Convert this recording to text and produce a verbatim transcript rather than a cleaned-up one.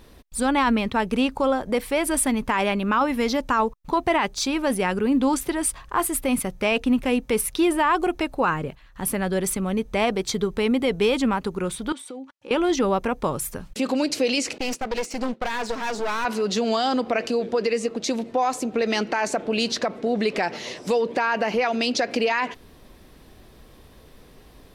Zoneamento agrícola, defesa sanitária animal e vegetal, cooperativas e agroindústrias, assistência técnica e pesquisa agropecuária. A senadora Simone Tebet, do P M D B de Mato Grosso do Sul, elogiou a proposta. Fico muito feliz que tenha estabelecido um prazo razoável de um ano para que o Poder Executivo possa implementar essa política pública voltada realmente a criar